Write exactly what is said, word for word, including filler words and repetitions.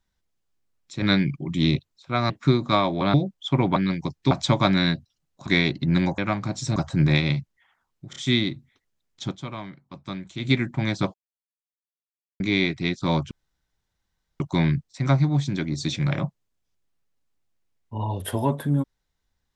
쟤는 우리 사랑하는 프가 원하고 서로 맞는 것도 맞춰가는 관계에 있는 것랑 같이 산 것 같은데 혹시 저처럼 어떤 계기를 통해서 관계에 대해서 조- 조금 생각해 보신 적이 있으신가요? 어, 저 같은